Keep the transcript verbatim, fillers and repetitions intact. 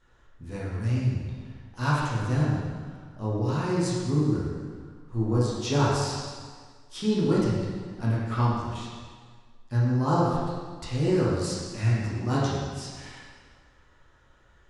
There reigned after them a wise ruler who was just, keen-witted, and accomplished, and loved tales and legends.